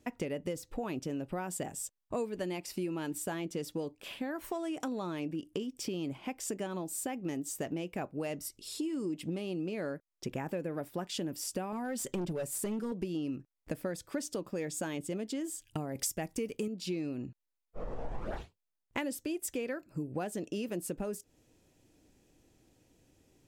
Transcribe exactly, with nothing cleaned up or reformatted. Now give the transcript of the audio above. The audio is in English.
at this point in the process. Over the next few months, scientists will carefully align the eighteen hexagonal segments that make up Webb's huge main mirror to gather the reflection of stars into a single beam. The first crystal-clear science images are expected in June. And a speed skater who wasn't even supposed